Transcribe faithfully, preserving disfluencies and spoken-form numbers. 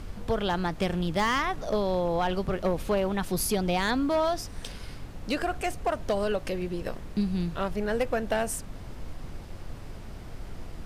por la maternidad o algo por, o fue una fusión de ambos? Yo creo que es por todo lo que he vivido. Uh-huh. A final de cuentas,